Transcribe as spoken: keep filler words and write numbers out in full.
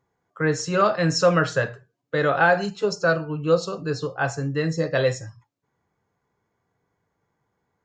Creció en Somerset, pero ha dicho estar orgulloso de su ascendencia galesa.